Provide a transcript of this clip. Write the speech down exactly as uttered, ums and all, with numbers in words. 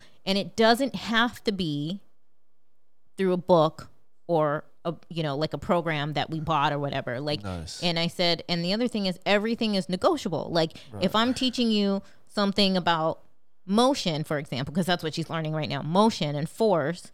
And it doesn't have to be through a book or a, you know, like a program that we bought or whatever. Like, nice. And I said, and the other thing is everything is negotiable. Like right. if I'm teaching you something about motion, for example, because that's what she's learning right now, motion and force,